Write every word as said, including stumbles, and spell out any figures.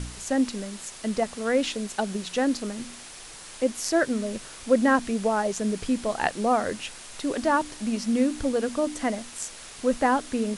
sentiments, and declarations of these gentlemen, it certainly would not be wise in the people at large to adopt these new political tenets without being